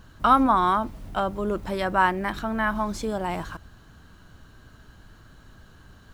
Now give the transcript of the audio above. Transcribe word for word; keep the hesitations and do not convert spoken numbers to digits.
อ๋อหมอเอ่อบุรุษพยาบาลนะข้างหน้าห้องชื่ออะไรอะคะ